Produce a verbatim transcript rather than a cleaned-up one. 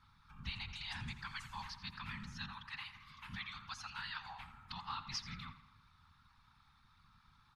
देने के लिए हमें कमेंट बॉक्स में कमेंट ज़रूर करें। वीडियो पसंद आया हो तो आप इस वीडियो